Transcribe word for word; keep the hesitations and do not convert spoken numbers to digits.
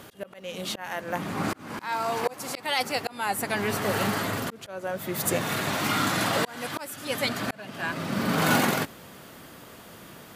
gaba ne insha Allah. A wace shekara kika gama secondary school din? twenty fifteen. Wani course kike son ki karanta?